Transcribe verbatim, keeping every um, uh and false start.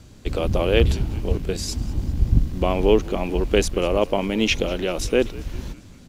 կատարել, որպես բանվոր կամ որպես պրարապ ամեն ինչ կարելի ասել։